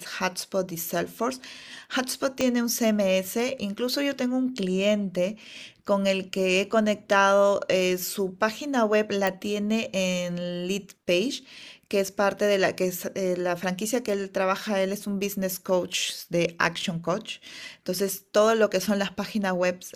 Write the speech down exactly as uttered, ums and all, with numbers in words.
Hotspot y Salesforce. Hotspot tiene un C M S, incluso yo tengo un cliente con el que he conectado, eh, su página web la tiene en Leadpage, que es parte de la que es eh, la franquicia que él trabaja. Él es un business coach de Action Coach. Entonces, todo lo que son las páginas web